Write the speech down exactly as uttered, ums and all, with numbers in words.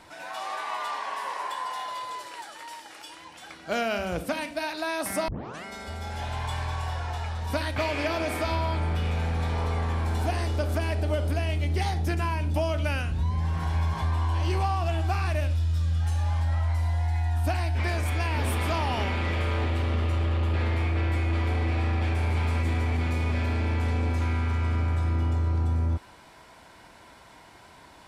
Uh, thank that last song. Thank all the other songs. Thank the fact that we're playing again tonight in Portland. And you all are invited. Thank this last song.